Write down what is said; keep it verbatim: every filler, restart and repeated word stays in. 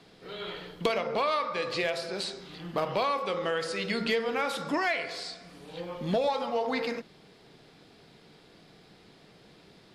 But above the justice, above the mercy, you've given us grace. More than what we can